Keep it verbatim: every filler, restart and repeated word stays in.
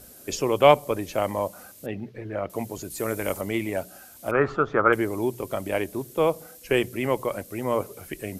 e solo dopo, diciamo, la composizione della famiglia. Adesso si avrebbe voluto cambiare tutto, cioè in primo, in primo, in